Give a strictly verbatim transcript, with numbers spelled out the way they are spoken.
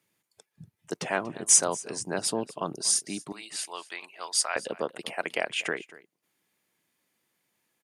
The town itself is nestled on the steeply sloping hillside above the Kattegat Strait.